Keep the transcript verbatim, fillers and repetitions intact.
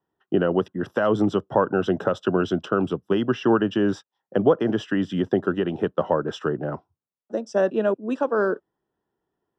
you know, with your thousands of partners and customers in terms of labor shortages? And what industries do you think are getting hit the hardest right now? Thanks, Ed. You know, we cover